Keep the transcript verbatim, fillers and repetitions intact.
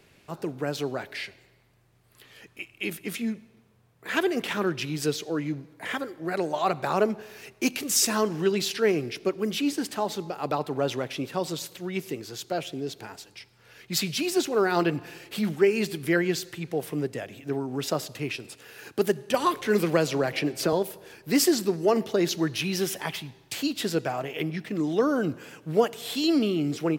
about the resurrection. If, if you haven't encountered Jesus or you haven't read a lot about him, it can sound really strange. But when Jesus tells us about the resurrection, he tells us three things, especially in this passage. You see, Jesus went around and he raised various people from the dead. He, there were resuscitations. But the doctrine of the resurrection itself, this is the one place where Jesus actually teaches about it, and you can learn what he means when he